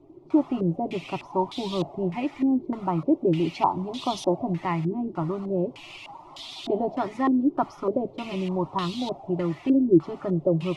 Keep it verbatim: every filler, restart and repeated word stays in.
Chưa tìm ra được cặp số phù hợp thì hãy theo chân bài viết để lựa chọn những con số thần tài ngay và luôn nhé. Để lựa chọn ra những cặp số đẹp cho ngày một tháng một thì đầu tiên người chơi cần tổng hợp